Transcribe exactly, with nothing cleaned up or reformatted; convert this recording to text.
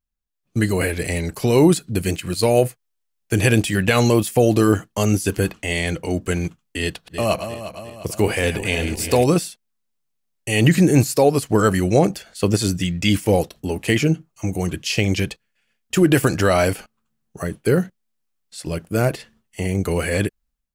Let me go ahead and close DaVinci Resolve, then head into your downloads folder, unzip it, and open it up. Let's go ahead and install this. And you can install this wherever you want. So this is the default location. I'm going to change it to a different drive right there. Select that and go ahead